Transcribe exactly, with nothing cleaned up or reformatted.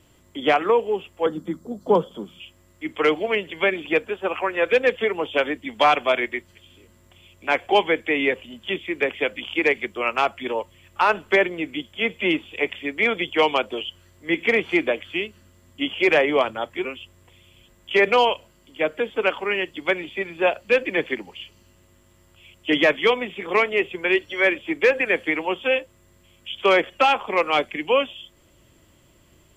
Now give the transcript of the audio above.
Για λόγους πολιτικού κόστους η προηγούμενη κυβέρνηση για τέσσερα χρόνια δεν εφήρμοσε αυτή τη βάρβαρη ρύθμιση να κόβεται η εθνική σύνταξη από τη χείρα και τον ανάπηρο αν παίρνει δική της εξιδίου δικαιώματος μικρή σύνταξη, η χείρα ή ο ανάπηρος, και ενώ για τέσσερα χρόνια η κυβέρνηση ΣΥΡΙΖΑ δεν την εφήρμοσε. Και για δυόμιση χρόνια η σημερινή κυβέρνηση δεν την εφήρμοσε, στο επτάχρονο ακριβώς